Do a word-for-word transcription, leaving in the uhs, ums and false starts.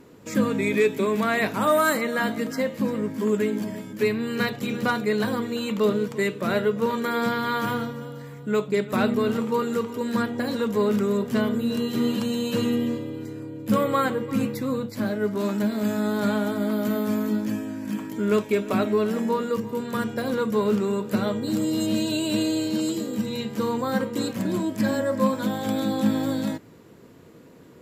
শরীরে তোমায় হাওয়ায় লাগছে ফুরফুরে, প্রেম নাকি পাগলামি বলতে পারবো না। লোকে পাগল বলুক মাতাল বলুক, আমি তোমার পিছু ছাড়বো না। লোকে পাগল বলুক মাতাল বলুক, আমি তোমার পিছু ছাড়বো না।